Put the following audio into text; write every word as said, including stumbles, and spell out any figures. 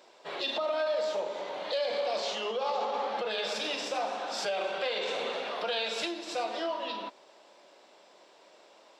Y para eso, esta ciudad precisa certeza, precisa de un